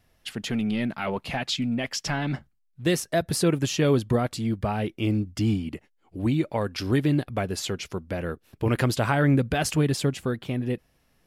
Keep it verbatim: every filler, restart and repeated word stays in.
for tuning in. I will catch you next time. This episode of the show is brought to you by Indeed. We are driven by the search for better. But when it comes to hiring, the best way to search for a candidate